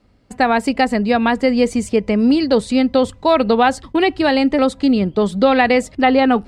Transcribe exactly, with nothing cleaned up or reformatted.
La básica ascendió a más de diecisiete mil doscientos córdobas, un equivalente a los quinientos dólares. Daliano